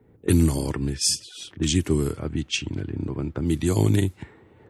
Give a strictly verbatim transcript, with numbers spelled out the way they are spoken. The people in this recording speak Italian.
enorme. L'Egitto avvicina le novanta milioni,